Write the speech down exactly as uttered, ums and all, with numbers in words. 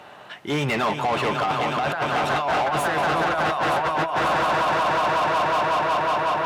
いいねの高評価、バターの音声プログラム